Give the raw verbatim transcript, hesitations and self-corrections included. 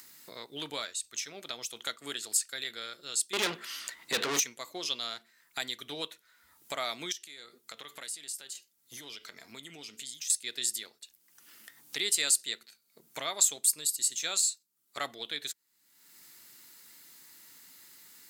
улыбаюсь. Почему? Потому что, вот как выразился коллега Сперин, это очень похоже на анекдот про мышки, которых просили стать ежиками. Мы не можем физически это сделать. Третий аспект. Право собственности сейчас работает